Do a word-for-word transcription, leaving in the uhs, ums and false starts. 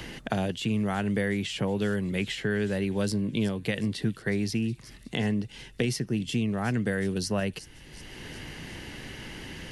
uh, Gene Roddenberry's shoulder and make sure that he wasn't, you know, getting too crazy. And basically Gene Roddenberry was like,